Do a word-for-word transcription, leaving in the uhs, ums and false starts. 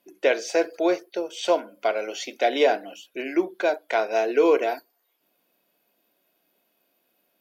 tercer puesto son para los italianos Luca Cadalora